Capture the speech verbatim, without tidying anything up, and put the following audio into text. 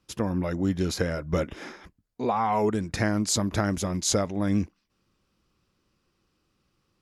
storm like we just had, but loud, intense, sometimes unsettling.